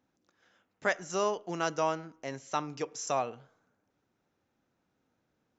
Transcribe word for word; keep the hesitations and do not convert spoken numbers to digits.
Pretzel Unadon and Samgyeopsal